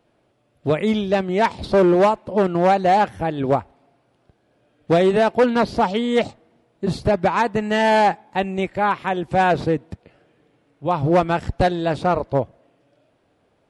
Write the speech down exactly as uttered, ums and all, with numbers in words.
وإن لم يحصل وطء ولا خلوة. وإذا قلنا الصحيح استبعدنا النكاح الفاسد وهو ما اختل شرطه،